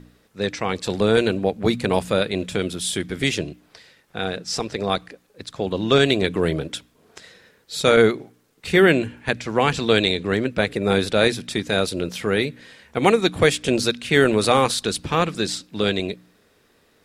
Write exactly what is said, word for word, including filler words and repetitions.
they're trying to learn and what we can offer in terms of supervision. Uh, something like, it's called a learning agreement. So Kieran had to write a learning agreement back in those days of two thousand three, and one of the questions that Kieran was asked as part of this learning